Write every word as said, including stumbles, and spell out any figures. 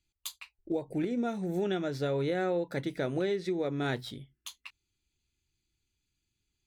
Wakulima huvuna mazao yao katika mwezi wa Machi.